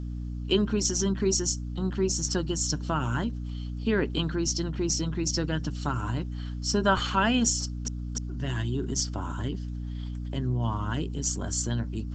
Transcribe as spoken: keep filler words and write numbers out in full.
increases, increases, increases till it gets to five. Here it increased, increased, increased till it got to five. So the highest value is five, and y is less than or equal